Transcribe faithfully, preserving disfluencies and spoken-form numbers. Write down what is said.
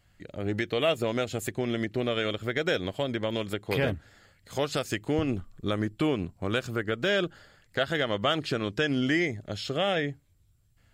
הריבית עולה, זה אומר שהסיכון למיתון הרי הולך וגדל, נכון? דיברנו על זה קודם. כן. ככל שהסיכון למיתון הולך וגדל, ככה גם הבנק שנותן לי אשראי,